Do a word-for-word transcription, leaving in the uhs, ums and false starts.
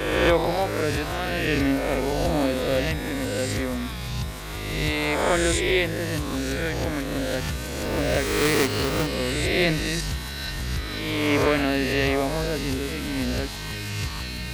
Pero como proyectos como el poder de implementación eh, con los clientes, entonces como el contacto, contacto directo con todos los clientes. Y bueno, desde ahí vamos haciendo seguimiento.